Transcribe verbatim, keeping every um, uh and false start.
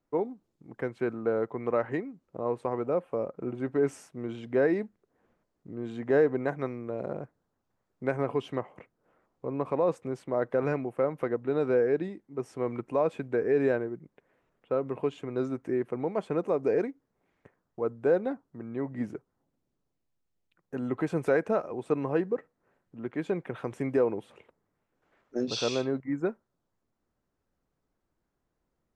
يوم ما كانش ال... كنا رايحين انا وصاحبي ده، فالجي بي اس مش جايب مش جايب ان احنا ن... ان احنا نخش محور. قلنا خلاص نسمع كلام وفاهم، فجاب لنا دائري بس ما بنطلعش الدائري يعني بن... مش عارف بنخش من نزلة ايه. فالمهم عشان نطلع الدائري ودانا من نيو جيزة. اللوكيشن ساعتها وصلنا هايبر، اللوكيشن كان خمسين دقيقة ونوصل. دخلنا ماشي. نيو جيزة.